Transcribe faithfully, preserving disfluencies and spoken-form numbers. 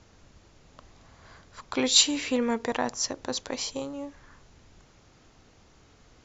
включи фильм операция по спасению